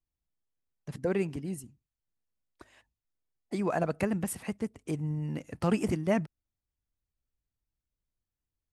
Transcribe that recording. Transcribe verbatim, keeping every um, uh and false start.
ده في الدوري الانجليزي. ايوه انا بتكلم بس في حته ان طريقه اللعب